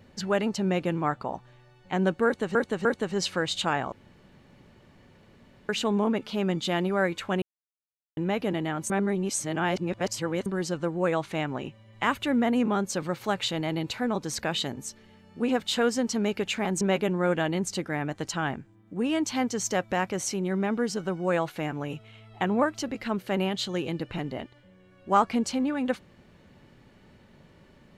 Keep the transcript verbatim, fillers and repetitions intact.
his wedding to Meghan Markle, and the birth of, birth of, birth of his first child. The crucial moment came in January twenty when Meghan announced Remrini's and I her with members of the royal family. After many months of reflection and internal discussions, we have chosen to make a trans Meghan wrote on Instagram at the time. We intend to step back as senior members of the royal family and work to become financially independent, while continuing to